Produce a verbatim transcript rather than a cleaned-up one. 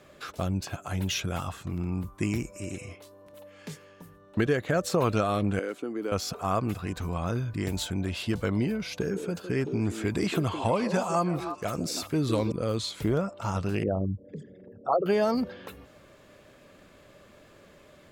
entspannt einschlafen punkt de. Mit der Kerze heute Abend eröffnen wir das Abendritual. Die entzünde ich hier bei mir stellvertretend für dich und heute Abend ganz besonders für Adrian. Adrian,